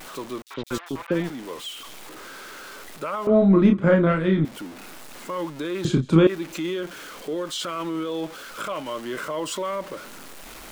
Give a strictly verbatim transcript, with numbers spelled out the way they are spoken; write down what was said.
dat het tot Eli was. Daarom liep hij naar Eli toe. Maar ook deze tweede keer hoort Samuel: ga maar weer gauw slapen.